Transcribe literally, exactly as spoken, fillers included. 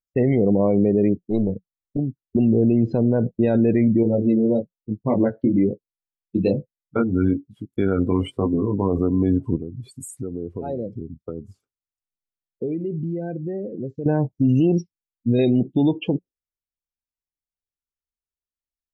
Sevmiyorum A V M'lere gitmeyi de. Bum, bum böyle insanlar bir yerlere gidiyorlar, geliyorlar. Parlak geliyor bir de. Ben de çok genelde hoşlanmıyorum ama bazen mecburen işte sinemaya falan Aynen. gidiyorum sadece. Öyle bir yerde mesela huzur ve mutluluk çok